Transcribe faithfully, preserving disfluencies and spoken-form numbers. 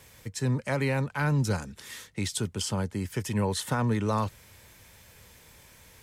Victim Elian Andan. He stood beside the fifteen-year-old's family last